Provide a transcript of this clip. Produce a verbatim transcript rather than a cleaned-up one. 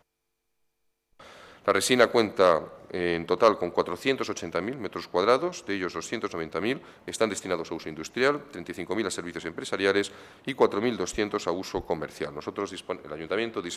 La resina cuenta eh, en total con cuatrocientos ochenta mil metros cuadrados, de ellos doscientos noventa mil están destinados a uso industrial, treinta y cinco mil a servicios empresariales y cuatro mil doscientos a uso comercial. Nosotros, el Ayuntamiento,